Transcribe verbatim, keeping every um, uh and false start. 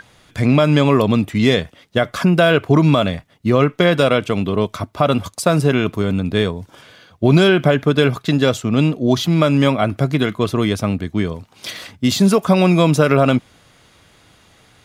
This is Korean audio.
백만 명을 넘은 뒤에 약 한 달 보름 만에 십 배에 달할 정도로 가파른 확산세를 보였는데요. 오늘 발표될 확진자 수는 오십만 명 안팎이 될 것으로 예상되고요. 이 신속 항원 검사를 하는